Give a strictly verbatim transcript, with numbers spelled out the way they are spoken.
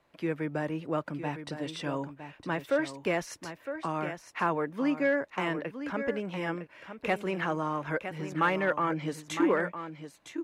Thank you, everybody. Welcome you, back everybody. to the show. To my, the first show. Guest my first are guests Howard Vlieger and Howard accompanying him, accompanying Kathleen Halal, her, Kathleen his minor on his tour. On his tour.